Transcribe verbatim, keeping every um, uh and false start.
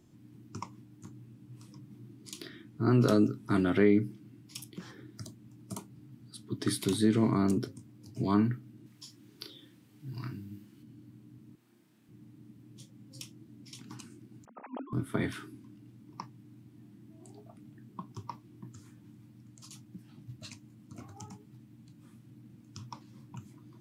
and add an array. Let's put this to zero and one. one. And five.